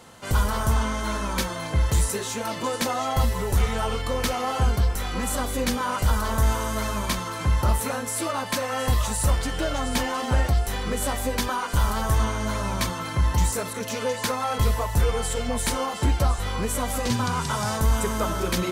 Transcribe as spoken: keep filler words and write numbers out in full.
Ah, tu sais je suis un bonhomme, nourri à le colonne, mais ça fait mal. Un flingue sur la tête, je suis sorti de la merde, mais, mais ça fait mal. Tu sais ce que tu récoltes, je veux pas pleurer sur mon sort, putain, mais ça fait mal. Septembre deux mille